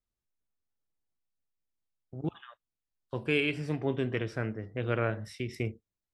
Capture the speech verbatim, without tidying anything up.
Bueno, ok, ese es un punto interesante, es verdad, sí, sí.